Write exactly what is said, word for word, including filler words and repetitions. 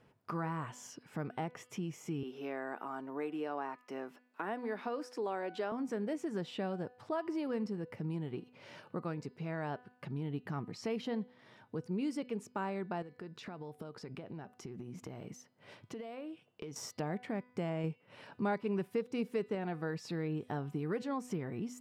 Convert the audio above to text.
Grass from X T C here on Radioactive. I'm your host, Laura Jones, and this is a show that plugs you into the community. We're going to pair up community conversation with music inspired by the good trouble folks are getting up to these days. Today is Star Trek Day, marking the fifty-fifth anniversary of the original series,